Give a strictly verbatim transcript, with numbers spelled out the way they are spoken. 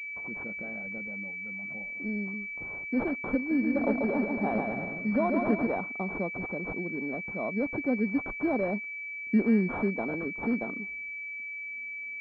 försöka äga den ålder man har. Mm. Det är så kvinnor och här. Jag tycker alltså att det ställs orimliga krav. Jag tycker att det är viktigare med insidan än utsidan.